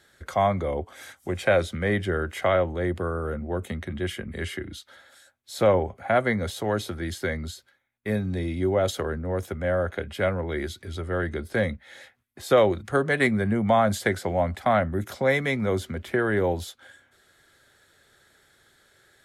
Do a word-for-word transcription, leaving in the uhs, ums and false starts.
Congo, which has major child labor and working condition issues. So having a source of these things in the U S or in North America generally is, is a very good thing. So permitting the new mines takes a long time. Reclaiming those materials